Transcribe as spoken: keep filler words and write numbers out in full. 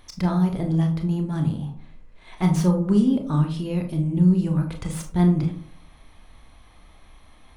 died and left me money. And so we are here in New York to spend it.